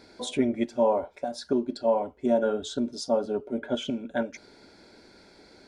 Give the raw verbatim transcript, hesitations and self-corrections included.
string guitar, classical guitar, piano, synthesizer, percussion, and